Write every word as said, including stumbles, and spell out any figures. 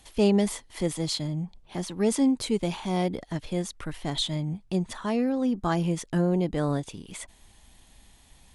famous physician has risen to the head of his profession entirely by his own abilities.